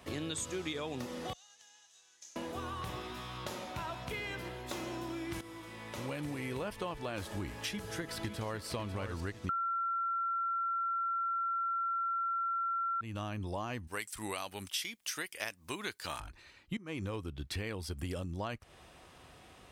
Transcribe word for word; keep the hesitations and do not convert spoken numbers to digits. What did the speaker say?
in the studio. When we left off last week, Cheap Trick's guitarist songwriter Rick ninety-nine live breakthrough album Cheap Trick at Budokan. You may know the details of the unlikely